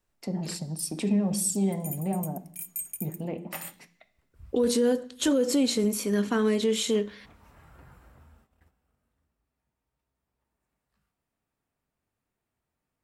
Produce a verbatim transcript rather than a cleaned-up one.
真的很神奇，就是那种吸人能量的人类。我觉得这个最神奇的范围就是，